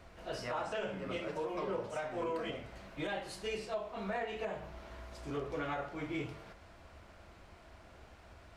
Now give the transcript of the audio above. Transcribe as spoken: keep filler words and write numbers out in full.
Stase in Coronido, Prakoroni, United States of America. Sedulurku nang ngarepku iki.